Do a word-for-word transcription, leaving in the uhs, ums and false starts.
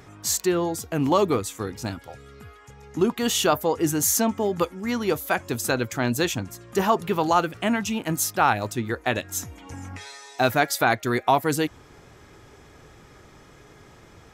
stills, and logos, for example. Lucas Shuffle is a simple but really effective set of transitions to help give a lot of energy and style to your edits. F X Factory offers a